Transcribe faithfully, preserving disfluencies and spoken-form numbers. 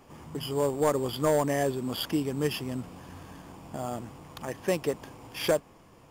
which is what it was known as in Muskegon, Michigan. Um, I think it shut